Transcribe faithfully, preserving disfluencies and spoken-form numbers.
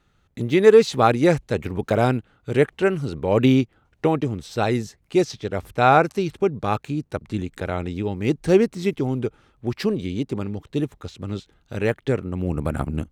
Engineer ٲسۍ واریاہ تجربہٕ کران رِییکٹرن ہٕنٛز باڈی، ٹوٗنٛٹہِ ہُنٛد سائز، گیسٕچ رفتار تہٕ یِتھ پٲٹھۍ باقی تبدیلی کران یہِ وۄمید تھٲوِتھ زِ تِہُنٛد وٕچھُن یِیہِ تِمن مُختٔلِف قٕسمن ہٕنٛز رِییکٹر نموٗنہٕ بناونہٕ۔